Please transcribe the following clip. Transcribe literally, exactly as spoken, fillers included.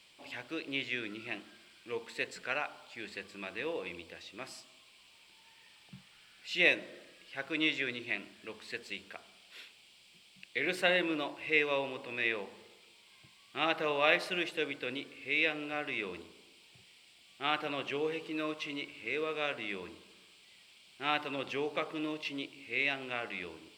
ひゃくにじゅうにへんろくせつからきゅうせつまでをお読みいたします。詩編ひゃくにじゅうにへんろくせつ以下。エルサレムの平和を求めよう。あなたを愛する人々に平安があるように。あなたの城壁のうちに平和があるように。あなたの城郭のうちに平安があるように。